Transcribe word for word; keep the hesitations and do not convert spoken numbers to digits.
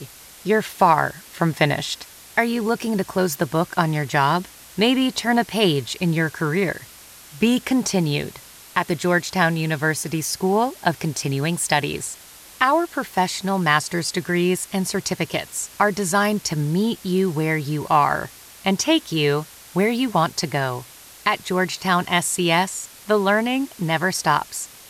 you're far from finished. Are you looking to close the book on your job? Maybe turn a page in your career? Be continued at the Georgetown University School of Continuing Studies. Our professional master's degrees and certificates are designed to meet you where you are and take you where you want to go. At Georgetown S C S, the learning never stops.